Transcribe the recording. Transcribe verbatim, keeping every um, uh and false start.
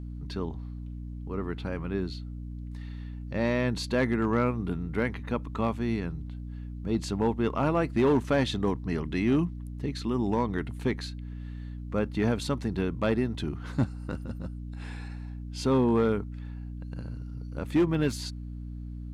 until whatever time it is, and staggered around and drank a cup of coffee and made some oatmeal. I like the old-fashioned oatmeal. Do you? It takes a little longer to fix, but you have something to bite into. So uh, uh, a few minutes